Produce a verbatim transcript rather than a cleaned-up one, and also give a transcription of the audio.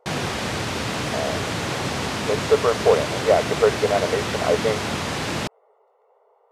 And it's super important. And yeah, compared to good animation, I think